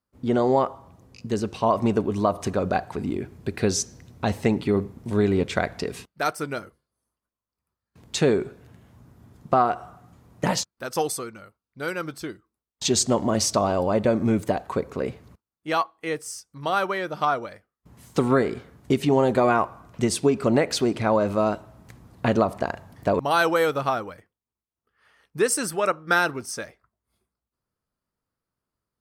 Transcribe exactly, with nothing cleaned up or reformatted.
You know what? There's a part of me that would love to go back with you because I think you're really attractive. That's a no. Two. But that's... That's also no. No number two. Just not my style. I don't move that quickly. Yeah, it's my way or the highway. Three. If you want to go out this week or next week, however, I'd love that. That would... My way or the highway. This is what a man would say.